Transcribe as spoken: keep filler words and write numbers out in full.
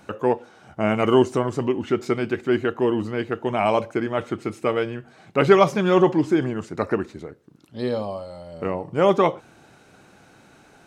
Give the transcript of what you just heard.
Jako na druhou stranu jsem byl ušetřený těch tvých jako různých jako nálad, který máš před představením. Takže vlastně mělo to plusy i mínusy, takhle bych ti řekl. Jo, jo, jo. jo. Mělo to...